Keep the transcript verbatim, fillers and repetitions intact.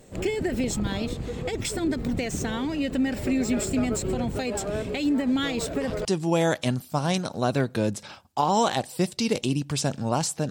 Cada vez mais a questão da proteção, e eu também referi os investimentos que foram feitos ainda mais para activewear and fine leather goods, all at fifty to eighty percent less than